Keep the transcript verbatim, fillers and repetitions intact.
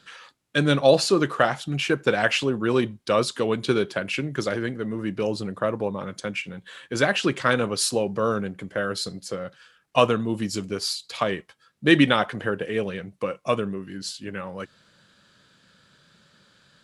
And then also the craftsmanship that actually really does go into the tension, because I think the movie builds an incredible amount of tension and is actually kind of a slow burn in comparison to other movies of this type. Maybe not compared to Alien, but other movies, you know, like